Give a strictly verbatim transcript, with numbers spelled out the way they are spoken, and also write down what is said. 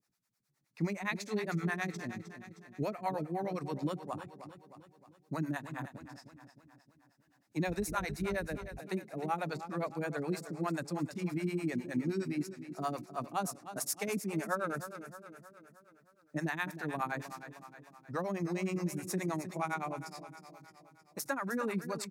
Can we actually imagine what our world would look like when that happens? You know, this idea that I think a lot of us grew up with, or at least the one that's on T V and, and movies, of, of us escaping Earth in the afterlife, growing wings and sitting on clouds. It's not really what